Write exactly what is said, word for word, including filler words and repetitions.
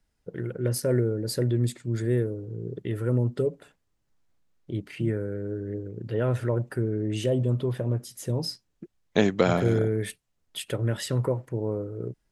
La, la salle, la salle de muscu où je vais euh, est vraiment top. Et puis, euh, d'ailleurs, il va falloir que j'y aille bientôt faire ma petite séance. Eh Donc, ben, euh, je, je te remercie encore pour, euh,